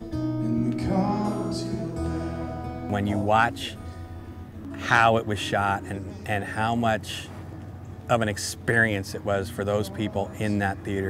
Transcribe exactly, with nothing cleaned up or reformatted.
When you watch how it was shot and, and how much of an experience it was for those people in that theater,